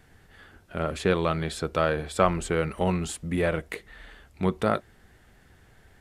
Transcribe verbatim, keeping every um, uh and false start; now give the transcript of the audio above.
Sjellannissa tai Samsön, Onsbjerg, mutta